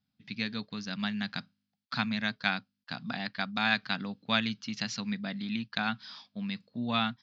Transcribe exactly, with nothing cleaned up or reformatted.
pigaga huko zamani na ka, kamera ka kabaya kabaya ka low quality, sasa umebadilika, umekuwa